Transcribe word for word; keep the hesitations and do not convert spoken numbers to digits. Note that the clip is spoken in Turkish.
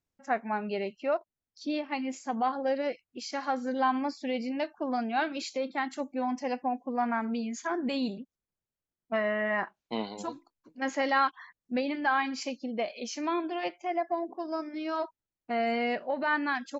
takmam gerekiyor. Ki hani sabahları işe hazırlanma sürecinde kullanıyorum. İşteyken çok yoğun telefon kullanan bir insan değilim. Ee, Hı hı. Çok mesela benim de aynı şekilde eşim Android telefon kullanıyor. Ee, o benden çok